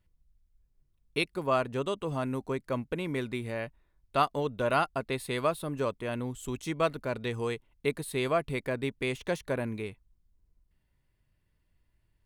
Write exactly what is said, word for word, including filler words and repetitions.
ਇੱਕ ਵਾਰ ਜਦੋਂ ਤੁਹਾਨੂੰ ਕੋਈ ਕੰਪਨੀ ਮਿਲਦੀ ਹੈ, ਤਾਂ ਉਹ ਦਰਾਂ ਅਤੇ ਸੇਵਾ ਸਮਝੌਤਿਆਂ ਨੂੰ ਸੂਚੀਬੱਧ ਕਰਦੇ ਹੋਏ ਇੱਕ ਸੇਵਾ ਠੇਕਾ ਦੀ ਪੇਸ਼ਕਸ਼ ਕਰਨਗੇ।